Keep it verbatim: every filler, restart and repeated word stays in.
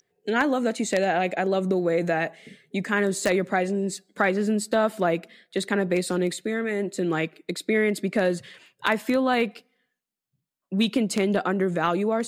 And I love that you say that. Like, I love the way that you kind of set your prizes, prizes and stuff, like just kind of based on experiments and like experience, because I feel like we can tend to undervalue our